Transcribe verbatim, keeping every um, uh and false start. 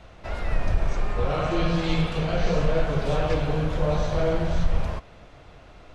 The International Network of Black and Blue Cross Codes.